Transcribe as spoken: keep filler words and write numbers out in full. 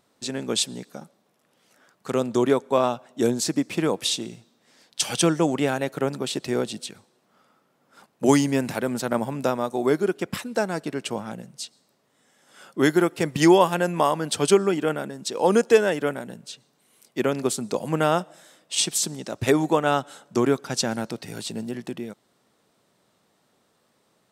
지는 것입니까? 그런 노력과 연습이 필요 없이 저절로 우리 안에 그런 것이 되어지죠. 모이면 다른 사람 험담하고 왜 그렇게 판단하기를 좋아하는지, 왜 그렇게 미워하는 마음은 저절로 일어나는지, 어느 때나 일어나는지, 이런 것은 너무나 쉽습니다. 배우거나 노력하지 않아도 되어지는 일들이에요.